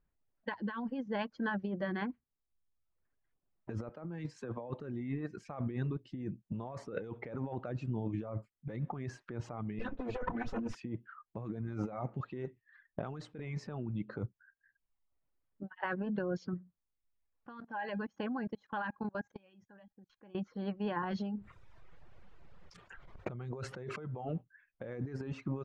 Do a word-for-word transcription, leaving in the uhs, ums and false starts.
Dá, dá um reset na vida, né? Exatamente, você volta ali sabendo que, nossa, eu quero voltar de novo, já vem com esse pensamento, já começa a se organizar, porque é uma experiência única. Maravilhoso. Pronto, olha, gostei muito de falar com você aí sobre essas experiências de viagem. Também gostei, foi bom. É, desejo que